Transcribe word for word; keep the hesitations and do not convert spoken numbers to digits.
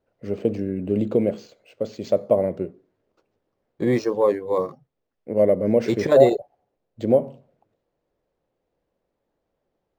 Je fais du, de l'e-commerce. Je sais pas si ça te parle un peu. Oui, je vois, je vois. Voilà, ben moi je Et fais tu ça. as des, Dis-moi.